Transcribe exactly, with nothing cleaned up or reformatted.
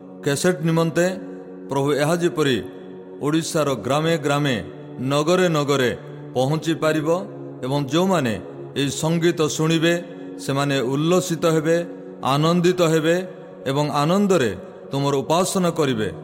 Cassette निमंते प्रभु यह जेपरी ओडिशार ग्रामे ग्रामे नगरे नगरे पहुँची पारिबो एवं जो माने ए संगीत शुणिबे से माने उल्लसित हेबे आनंदित हेबे एवं आनंदरे तुमर उपासना करिबे।